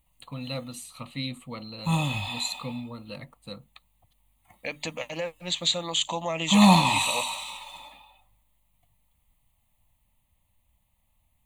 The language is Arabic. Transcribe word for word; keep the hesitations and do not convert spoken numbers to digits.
تكون لابس خفيف ولا نص كم ولا أكثر؟ بتبقى لابس مثلا نص كوم وعليه جاكيت خفيف او